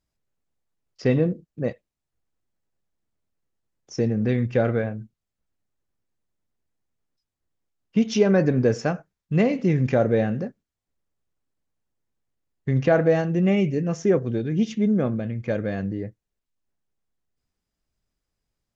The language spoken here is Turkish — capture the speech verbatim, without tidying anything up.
Senin ne? Senin de Hünkar Beğendi. Hiç yemedim desem. Neydi Hünkar Beğendi? Hünkar Beğendi neydi? Nasıl yapılıyordu? Hiç bilmiyorum ben Hünkar Beğendi'yi.